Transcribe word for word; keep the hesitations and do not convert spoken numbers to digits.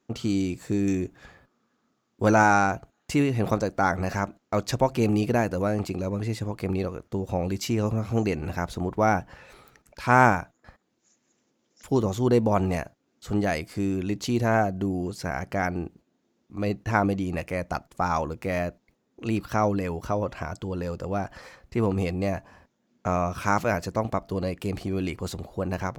บางทีคือเวลาที่เห็นความแตกต่างนะครับเอาเฉพาะเกมนี้ก็ได้แต่ว่าจริงๆแล้วมันไม่ใช่เฉพาะเกมนี้หรอกตัวของริชชี่เขาค่อนข้างเด่นนะครับสมมุติว่าถ้าผู้ต่อสู้ได้บอลเนี่ยส่วนใหญ่คือริชชี่ถ้าดูสถานการณ์ไม่ท่าไม่ดีเนี่ยแกตัดฟาวล์หรือแกรีบเข้าเร็วเข้าหาตัวเร็วแต่ว่าที่ผมเห็นเนี่ยเอ่อคาร์ฟอาจจะต้องปรับตัวในเกมพรีเมียร์ลีกพอสมควรนะครับ